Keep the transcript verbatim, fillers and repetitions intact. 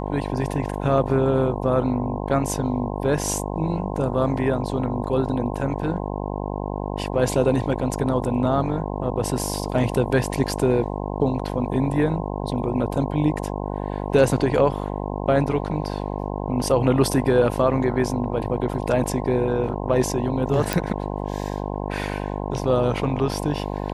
die ich besichtigt habe, waren ganz im Westen. Da waren wir an so einem goldenen Tempel. Ich weiß leider nicht mehr ganz genau den Namen, aber es ist eigentlich der westlichste Punkt von Indien, wo so ein goldener Tempel liegt. Der ist natürlich auch beeindruckend und ist auch eine lustige Erfahrung gewesen, weil ich war gefühlt der einzige weiße Junge dort. Das war schon lustig.